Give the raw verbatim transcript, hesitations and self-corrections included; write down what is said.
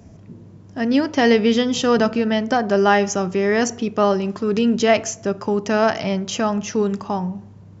a new television show documented the lives of various people including Jacques De Coutre and Cheong Choong Kong